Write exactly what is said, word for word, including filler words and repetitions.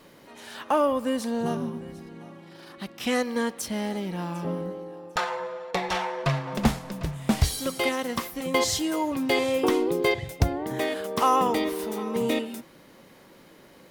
Oh, this love, I cannot tell it all. Look at the things you made, all for me.